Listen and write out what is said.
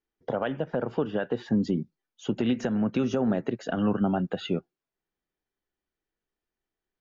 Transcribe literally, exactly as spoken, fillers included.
El treball de ferro forjat és senzill, s'utilitzen motius geomètrics en l'ornamentació.